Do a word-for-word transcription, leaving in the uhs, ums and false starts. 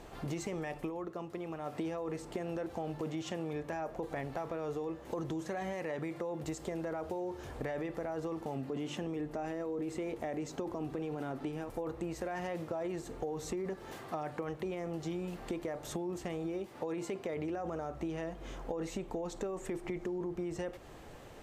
जिसे मैक्लोड कंपनी बनाती है और इसके अंदर कॉम्पोजिशन मिलता है आपको पेंटापराजोल। और दूसरा है रेबिटॉप जिसके अंदर आपको रेबिपराजोल कॉम्पोजिशन मिलता है और इसे एरिस्टो कंपनी बनाती है। और तीसरा है गाइज ओसिड ट्वेंटी एम जी के कैप्सूल्स हैं ये और इसे कैडिला बनाती है और इसकी कॉस्ट फिफ्टी टू रुपीज़ है।